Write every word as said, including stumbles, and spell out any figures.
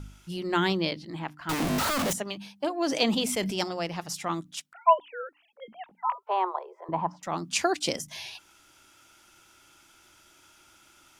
united and have common purpose. I mean, it was, and he said the only way to have a strong ch- families and to have strong churches.